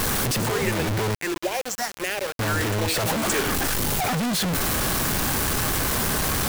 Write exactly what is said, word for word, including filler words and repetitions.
to freedom, and, and why does that matter here in twenty twenty-two? I think some